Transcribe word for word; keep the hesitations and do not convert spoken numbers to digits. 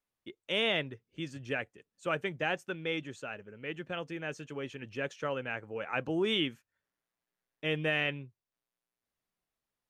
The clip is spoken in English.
and he's ejected. So I think that's the major side of it. A major penalty in that situation ejects Charlie McAvoy, I believe. And then